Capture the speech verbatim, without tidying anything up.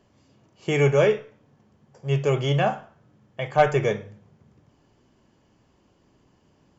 Hirudoid Neutrogena and Cartigain